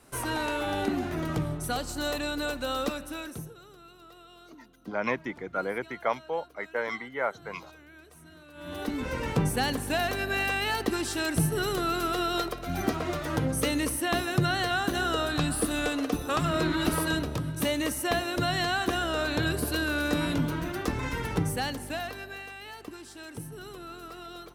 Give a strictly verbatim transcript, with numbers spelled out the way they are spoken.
Saçlarını dağıtırsın. Lanetik eta legetik kanpo aitaren bila hasten da. Sen sevmeye yakışırsın. Seni sevmeyen ölsün, ölsün. Seni sevmeyen ölsün. Sen sevmeye yakışırsın.